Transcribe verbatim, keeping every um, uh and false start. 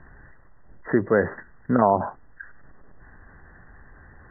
Sí, pues, no.